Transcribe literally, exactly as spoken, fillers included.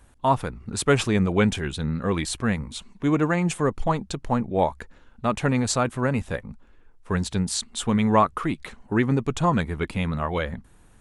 Often, especially in the winters and early springs, we would arrange for a point-to-point walk, not turning aside for anything. For instance, swimming Rock Creek, or even the Potomac if it came in our way.